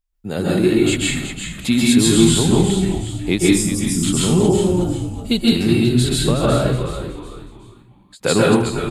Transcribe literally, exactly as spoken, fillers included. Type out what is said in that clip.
Надо лечь, птицы уснут, и ты уснул, и ты засыпай. Старуха